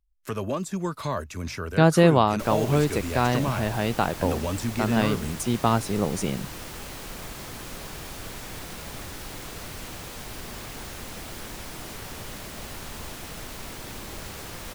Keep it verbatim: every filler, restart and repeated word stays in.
家姐話舊墟直街係喺大埔，但係唔知巴士路線。